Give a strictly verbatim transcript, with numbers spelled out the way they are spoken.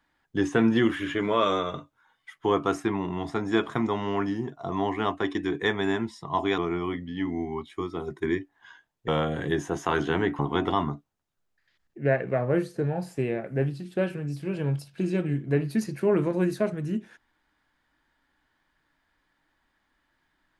Les samedis où je suis chez moi, heu, je pourrais passer mon mon samedi après-midi dans mon lit à manger un paquet de M and M's en regardant le rugby ou autre chose à la télé, heu et ça s'arrête jamais quoi, un vrai drame. Bah, bah, ouais, justement, c'est euh, d'habitude, tu vois, je me dis toujours, j'ai mon petit plaisir du. D'habitude, c'est toujours le vendredi soir, je me dis,